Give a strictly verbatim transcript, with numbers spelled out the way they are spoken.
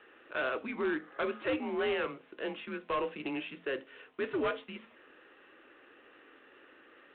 uh, we were, I was tagging lambs, and she was bottle feeding, and she said, we have to watch these